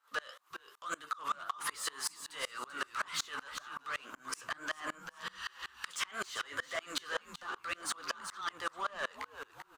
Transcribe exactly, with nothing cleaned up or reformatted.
that, that undercover officers do and the pressure that that brings, and then potentially the danger that that brings with that kind of work.